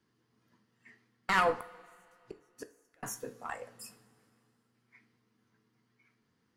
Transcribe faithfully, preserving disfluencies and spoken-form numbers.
Albert is disgusted by it.